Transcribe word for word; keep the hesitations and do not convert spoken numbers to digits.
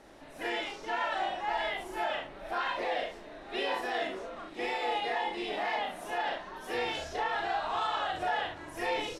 Sichere Grenzen, fuck it, wir sind gegen die Hetze. Sichere Orte, sichere